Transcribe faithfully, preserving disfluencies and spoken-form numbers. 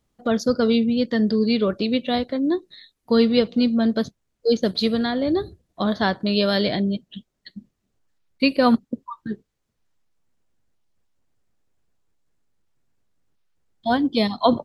परसों कभी भी ये तंदूरी रोटी भी ट्राई करना। कोई भी अपनी मनपसंद कोई सब्जी बना लेना, और साथ में ये वाले अन्य। ठीक है। और और क्या। और